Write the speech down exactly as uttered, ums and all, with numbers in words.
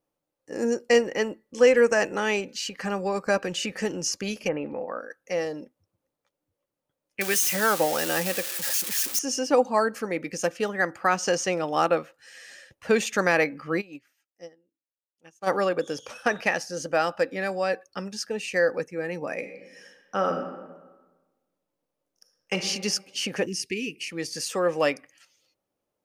And and and later that night, she kinda woke up and she couldn't speak anymore, and it was terrible, and I had to this is so hard for me because I feel like I'm processing a lot of post-traumatic grief, and that's not really what this podcast is about, but you know what? I'm just gonna share it with you anyway. Um, and she just she couldn't speak. She was just sort of like